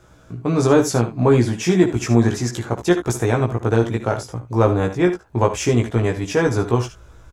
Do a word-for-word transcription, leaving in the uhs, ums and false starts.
Он называется «Мы изучили, почему из российских аптек постоянно пропадают лекарства». Главный ответ – вообще никто не отвечает за то, что